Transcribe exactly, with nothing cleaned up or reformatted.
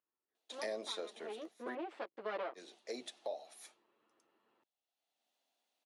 Ancestors of freedom is eight off.